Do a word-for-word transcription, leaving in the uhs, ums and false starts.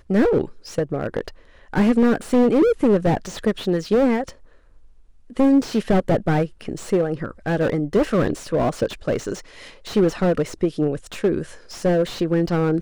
"No," said Margaret. "I have not seen anything of that description as yet." Then she felt that by concealing her utter indifference to all such places, she was hardly speaking with truth, so she went on,